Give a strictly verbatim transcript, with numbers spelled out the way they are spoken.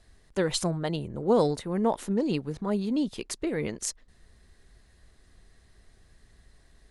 There are still many in the world who are not familiar with my unique experience.